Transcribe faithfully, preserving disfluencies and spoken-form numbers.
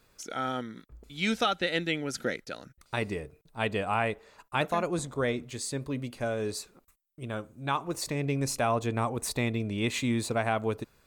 Um, you thought the ending was great, Dylan. I did. I did. I I okay. thought it was great just simply because, you know, notwithstanding nostalgia, notwithstanding the issues that I have with it,